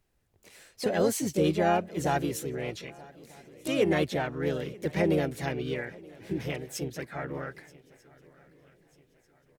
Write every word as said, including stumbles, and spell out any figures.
So Ellis's day job is obviously ranching. Day and night job, really, depending on the time of year. Man, it seems like hard work.